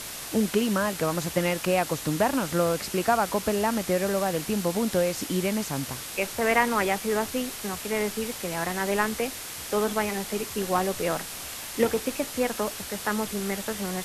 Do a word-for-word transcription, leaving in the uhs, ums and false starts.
Un clima al que vamos a tener que acostumbrarnos, lo explicaba a COPE la meteoróloga del tiempo punto es, Irene Santa. Que este verano haya sido así no quiere decir que de ahora en adelante todos vayan a ser igual o peor. Lo que sí que es cierto es que estamos inmersos en un